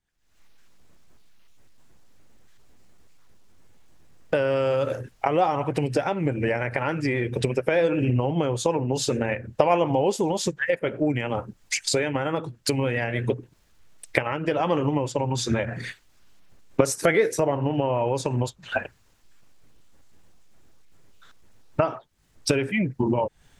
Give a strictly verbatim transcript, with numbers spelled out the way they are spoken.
آه لا، انا كنت متامل يعني، كان عندي كنت متفائل ان هم يوصلوا لنص النهائي. طبعا لما وصلوا نص النهائي فاجئوني انا شخصيا، مع ان انا كنت م- يعني كنت كان عندي الامل ان هم يوصلوا نص النهائي، بس اتفاجئت طبعا ان هم وصلوا نص النهائي. لا، محترفين كلهم.